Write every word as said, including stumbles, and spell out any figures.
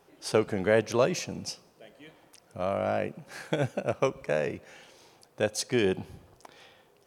So congratulations. Thank you. All right. Okay. That's good.